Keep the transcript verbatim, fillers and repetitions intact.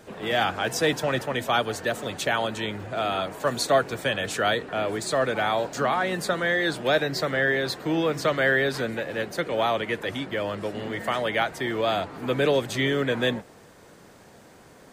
Yeah, I'd say twenty twenty-five was definitely challenging uh, from start to finish, right? Uh, we started out dry in some areas, wet in some areas, cool in some areas, and, and it took a while to get the heat going. But when we finally got to uh, the middle of June and then